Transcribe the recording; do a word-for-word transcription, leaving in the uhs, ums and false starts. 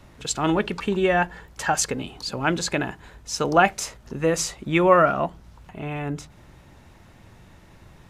just on Wikipedia, Tuscany. So I'm just going to select this U R L and